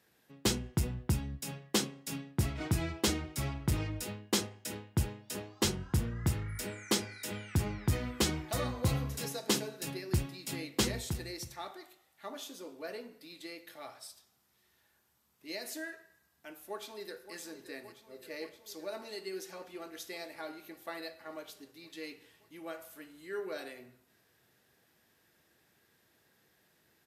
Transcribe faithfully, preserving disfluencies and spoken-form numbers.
Today's topic, how much does a wedding D J cost? The answer, unfortunately, there isn't any, okay? So what I'm going to do is help you understand how you can find out how much the D J you want for your wedding